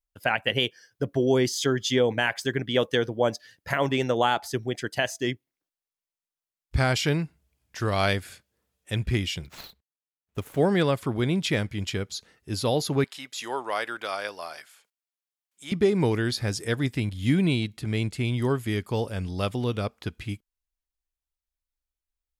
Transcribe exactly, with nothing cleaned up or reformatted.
the fact that, hey, the boys, Sergio, Max, they're going to be out there, the ones pounding in the laps in winter testing. Passion, drive, and patience. The formula for winning championships is also what keeps your ride or die alive. eBay Motors has everything you need to maintain your vehicle and level it up to peak.